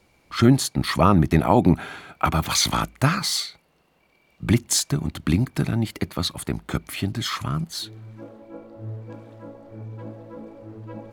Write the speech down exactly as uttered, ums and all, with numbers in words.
schönsten Schwan mit den Augen. Aber was war das? Blitzte und blinkte da nicht etwas auf dem Köpfchen des Schwans?